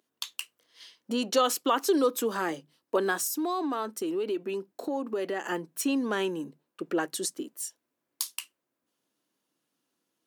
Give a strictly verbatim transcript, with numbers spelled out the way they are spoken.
The Jos Plateau no too high, but na small mountain where they bring cold weather and tin mining to Plateau State.